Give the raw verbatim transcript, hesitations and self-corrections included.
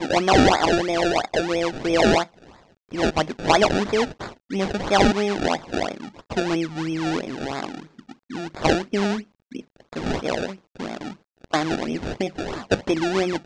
vraiment on est, ouais, on est, c'est, ouais, ils n'ont pas de croyance, mais c'est servi, ouais, ouais, pour une vie, ouais, ouais, trauten, c'est, ouais, ouais, family, c'est, c'est lié,